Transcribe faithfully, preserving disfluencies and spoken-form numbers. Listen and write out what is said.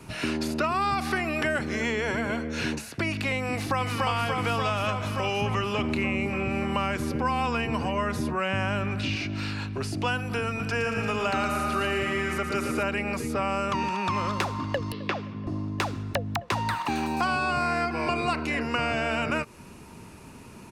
Starfinger here, speaking from, from my from, villa, from, from, overlooking my sprawling horse ranch, resplendent in the last rays of the setting sun. I am a lucky man.